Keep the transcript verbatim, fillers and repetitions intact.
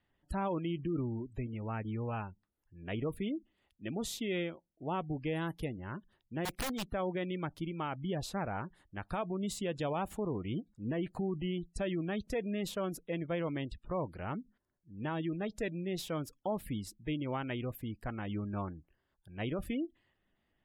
taũni nduru thĩinĩ wa riũa. Nairobi nĩ mũciĩ wa mbunge ya Kenya na ĩkanyita ũgeni makiri ma biacara na kambuni cia nja wa bũrũri na ikundi ta United Nations Environment Program na United Nations Office thĩinĩ wa Nairobi kana U N O N. Nairobi